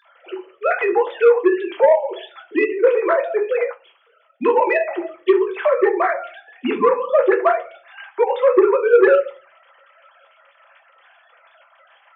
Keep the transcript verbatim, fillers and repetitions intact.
Lá em você ouvir esses fogos, ligue para mais cinquenta. No momento, temos que fazer mais. E vamos fazer mais. Vamos fazer uma melhoria.